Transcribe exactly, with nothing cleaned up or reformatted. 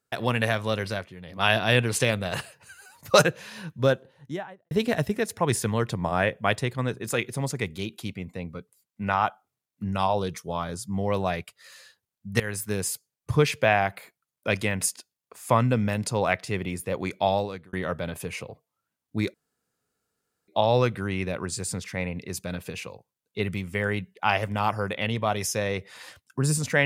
wanting to have letters after your name. I, I understand that, but but yeah, I think I think that's probably similar to my my take on it. It's like it's almost like a gatekeeping thing, but not knowledge wise. More like there's this pushback against fundamental activities that we all agree are beneficial. We all agree that resistance training is beneficial. It'd be very. I have not heard anybody say resistance training